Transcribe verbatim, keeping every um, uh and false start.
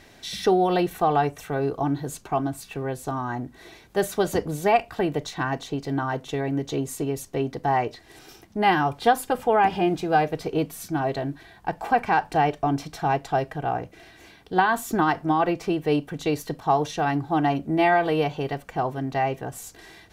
surely follow through on his promise to resign. This was exactly the charge he denied during the G C S B debate. Now, just before I hand you over to Ed Snowden, a quick update on Te Tai Tokerau. Last night, Māori T V produced a poll showing Hone narrowly ahead of Kelvin Davis.